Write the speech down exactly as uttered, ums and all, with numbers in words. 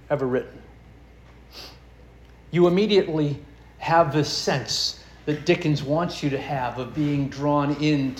ever written. You immediately have this sense that Dickens wants you to have of being drawn into